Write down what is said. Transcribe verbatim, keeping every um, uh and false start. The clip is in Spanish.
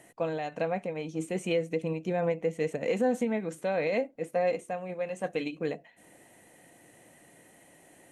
con la trama que me dijiste, sí es, definitivamente es esa. Esa sí me gustó, ¿eh? Está, está muy buena esa película.